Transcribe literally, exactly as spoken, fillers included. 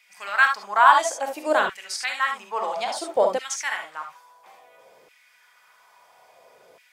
un colorato murales raffigurante lo skyline di Bologna sul ponte Mascarella.